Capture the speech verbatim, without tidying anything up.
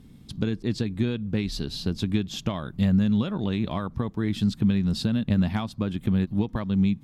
but it, it's a good basis. It's a good start. And then literally our Appropriations Committee in the Senate and the House Budget Committee will probably meet